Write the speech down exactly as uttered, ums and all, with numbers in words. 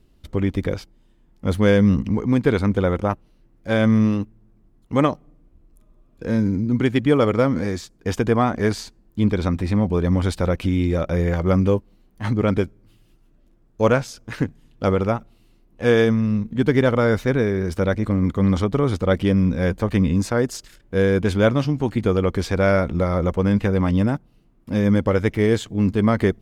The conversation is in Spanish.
políticas. Es muy, muy, muy interesante, la verdad. Um, bueno, en un principio, la verdad, es, este tema es interesantísimo. Podríamos estar aquí eh, hablando durante horas, la verdad. Eh, yo te quería agradecer eh, estar aquí con, con nosotros, estar aquí en eh, Talking Insights, eh, desvelarnos un poquito de lo que será la, la ponencia de mañana. Eh, me parece que es un tema que